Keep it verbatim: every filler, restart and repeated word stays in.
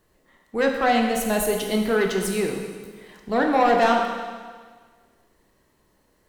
We're praying this message encourages you. Learn more about